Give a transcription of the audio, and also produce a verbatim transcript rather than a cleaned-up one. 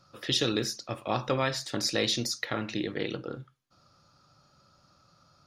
Official list of authorized translations currently available.